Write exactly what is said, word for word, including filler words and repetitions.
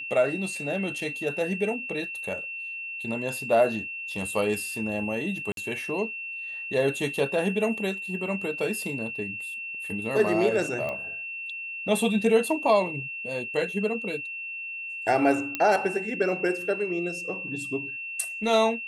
pra ir no cinema eu tinha que ir até Ribeirão Preto, cara. Que na minha cidade tinha só esse cinema aí, depois fechou. E aí eu tinha que ir até Ribeirão Preto, que Ribeirão Preto aí sim, né? Tem filmes Tu é de normais Minas, e né? tal. Não, eu sou do interior de São Paulo, é, perto de Ribeirão Preto. Ah, mas. Ah, pensei que Ribeirão Preto ficava em Minas. Oh, desculpa. Não.